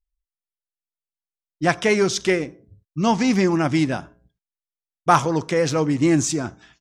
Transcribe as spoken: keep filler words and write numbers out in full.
Y aquellos que no viven una vida bajo lo que es la obediencia